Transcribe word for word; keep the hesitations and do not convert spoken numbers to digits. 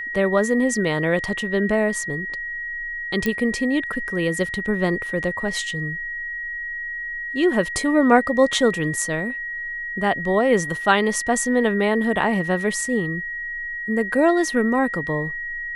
There was in his manner a touch of embarrassment, and he continued quickly as if to prevent further question. "You have two remarkable children, sir. That boy is the finest specimen of manhood I have ever seen, and the girl is remarkable.